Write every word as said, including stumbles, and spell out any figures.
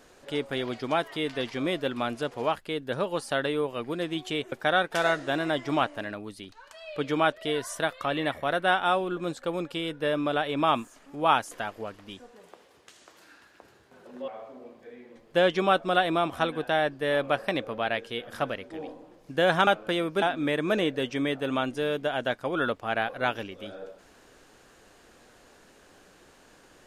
کې په یو جماعت کې د جمعې د لمانځه په وخت کې د هغو سړیو غږونه دي چې قرار قرار دننه جماعت ته ننوځي. په جماعت کې سره قالینه خوره ده او لمونځ کوونکي د ملا امام واعظ ته غوږ دي. د جماعت ملا امام خلکو ته د بخښنې په باره کې خبرې کوي. د حمد په یو بل مېرمنې د جمعې د لمانځه د ادا کولو لپاره راغلي دي.